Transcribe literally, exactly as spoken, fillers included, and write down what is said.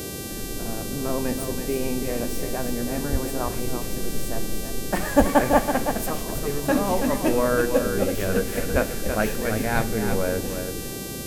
uh, moments of being there that stick out in your memory, or was it all hazy because it was the seventies? It was all aboard together. Like what happened was